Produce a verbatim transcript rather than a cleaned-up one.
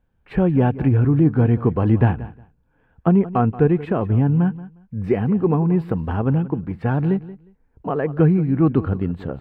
छ यात्रीहरूले गरेको बलिदान अनि अन्तरिक्ष अभियानमा ज्यान गुमाउने सम्भावनाको विचारले मलाई गहिरो दुःख दिन्छ।